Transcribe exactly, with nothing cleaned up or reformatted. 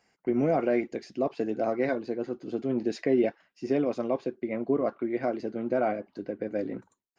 Kui mujal räägitakse, et lapsed ei taha kehalise kasvatuse tundides käia, siis Elvas on lapsed pigem kurvad, kui kehalise tund ära jääb, tõdeb Evelin.